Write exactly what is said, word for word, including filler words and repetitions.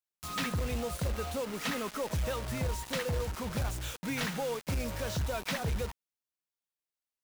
ビートに乗せて飛ぶ火の粉 エルティーエス ステレオ焦がす B-boy 引火した明かりが